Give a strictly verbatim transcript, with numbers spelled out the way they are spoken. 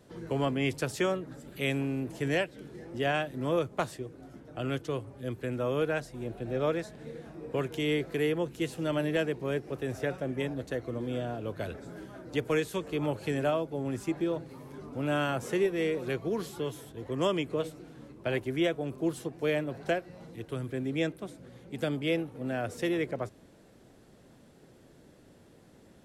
Como administración, en generar ya nuevo espacio a nuestros emprendedoras y emprendedores, porque creemos que es una manera de poder potenciar también nuestra economía local. Y es por eso que hemos generado como municipio una serie de recursos económicos para que vía concurso puedan optar estos emprendimientos y también una serie de capacidades.